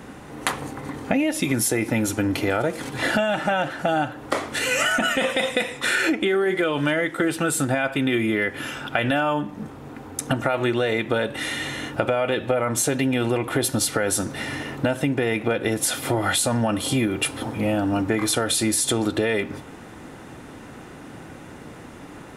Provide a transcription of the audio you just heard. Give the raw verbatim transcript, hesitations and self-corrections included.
I guess you can say things have been chaotic. Ha ha ha. Here we go. Merry Christmas and Happy New Year. I know I'm probably late but about it, but I'm sending you a little Christmas present. Nothing big, but it's for someone huge. Yeah, my biggest R C still to date.